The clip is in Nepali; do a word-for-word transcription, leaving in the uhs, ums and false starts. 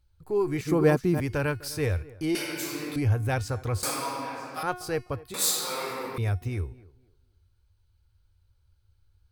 को विश्वव्यापी वितरक सेयर एक दुई हजार सत्रसम्म पाँच सय पच्चिस यहाँ थियो।